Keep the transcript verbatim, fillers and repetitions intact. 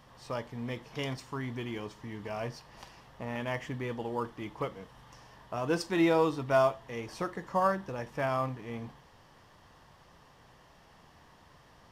so I can make hands-free videos for you guys and actually be able to work the equipment. Uh, this video is about a circuit card that I found in